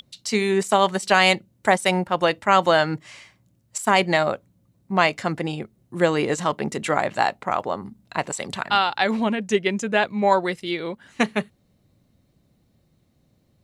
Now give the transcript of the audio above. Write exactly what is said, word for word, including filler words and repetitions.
to solve this giant pressing public problem. Side note, my company really is helping to drive that problem at the same time. Uh, I want to dig into that more with you.